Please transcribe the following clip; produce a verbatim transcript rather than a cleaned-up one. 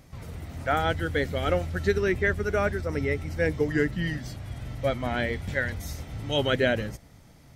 Dodger baseball. I don't particularly care for the Dodgers. I'm a Yankees fan. Go Yankees. But my parents, well, my dad is.